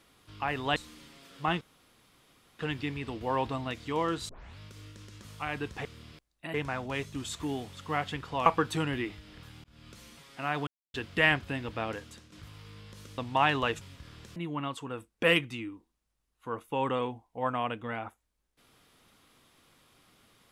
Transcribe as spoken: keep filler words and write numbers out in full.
I like mine couldn't give me the world unlike yours. I had to pay, pay my way through school, scratch and claw opportunity, and I wouldn't do a damn thing about it. In my life, anyone else would have begged you for a photo or an autograph.